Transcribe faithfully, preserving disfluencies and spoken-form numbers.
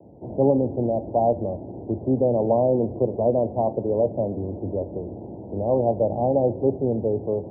filaments in that plasma, which we then align and put it right on top of the electron beam trajectory. So now we have that ionized lithium vapor